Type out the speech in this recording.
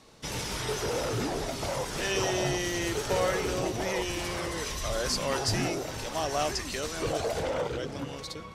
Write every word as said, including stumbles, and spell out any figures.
Hey, party over here. Alright, it's R T. Am I allowed to kill them with regular ones too?